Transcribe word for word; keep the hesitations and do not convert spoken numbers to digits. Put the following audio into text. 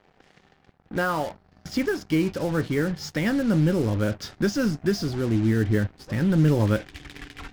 Now, see this gate over here? Stand in the middle of it. This is this is really weird here. Stand in the middle of it.